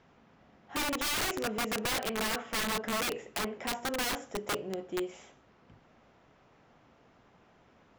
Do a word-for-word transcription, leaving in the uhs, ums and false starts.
her injuries were visible enough for her colleagues and customers to take notice